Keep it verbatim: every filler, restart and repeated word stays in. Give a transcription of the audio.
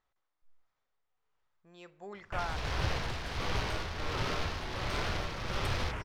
не булька